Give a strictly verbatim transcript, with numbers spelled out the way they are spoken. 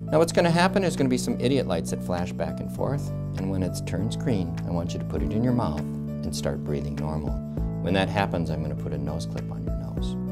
Now what's going to happen is going to be some idiot lights that flash back and forth, and when it turns green, I want you to put it in your mouth and start breathing normal. When that happens, I'm going to put a nose clip on you.